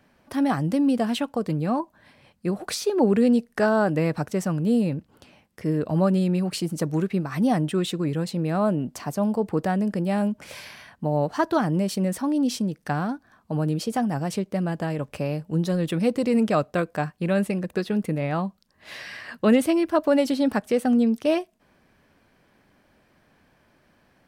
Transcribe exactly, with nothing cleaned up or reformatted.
하면 안 됩니다 하셨거든요. 이거 혹시 모르니까 네 박재성님 그 어머님이 혹시 진짜 무릎이 많이 안 좋으시고 이러시면 자전거보다는 그냥 뭐 화도 안 내시는 성인이시니까 어머님 시장 나가실 때마다 이렇게 운전을 좀 해드리는 게 어떨까 이런 생각도 좀 드네요. 오늘 생일파 보내주신 박재성님께